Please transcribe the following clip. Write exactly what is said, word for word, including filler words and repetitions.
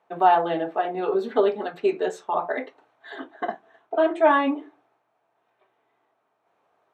the violin if I knew it was really going to be this hard. But I'm trying.